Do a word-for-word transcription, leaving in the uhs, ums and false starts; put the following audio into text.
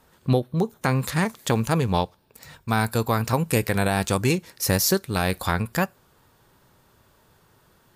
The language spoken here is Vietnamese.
Một mức tăng khác trong tháng mười một mà cơ quan thống kê Canada cho biết sẽ xích lại khoảng cách